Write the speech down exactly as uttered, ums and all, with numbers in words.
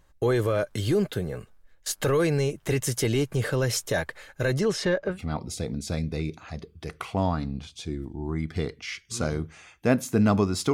Ойва Юнтунен, стройный тридцатилетний холостяк, родился в... came out with a statement saying they had declined to repitch. So that's the nub of the story.